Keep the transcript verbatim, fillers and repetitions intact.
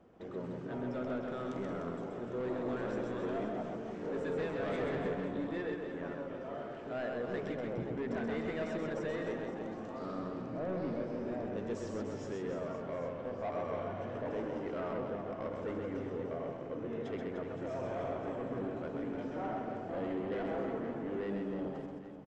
Amazon dot com. Yeah. The boy who learns this is This is him right here. You did it. Yeah. All right. Well, thank you for your time. Anything else you want to say? Um, I just want to say, uh, uh, uh, thank you, uh, uh, thank you for uh, taking up this. Uh, you really, you really know.